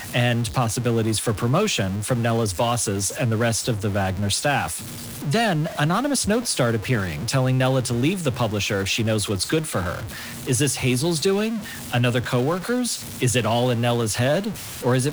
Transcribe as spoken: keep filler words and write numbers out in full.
and possibilities for promotion from Nella's bosses and the rest of the Wagner staff. Then, anonymous notes start appearing, telling Nella to leave the publisher if she knows what's good for her. Is this Hazel's doing? Another coworker's? Is it all in Nella's head? Or is it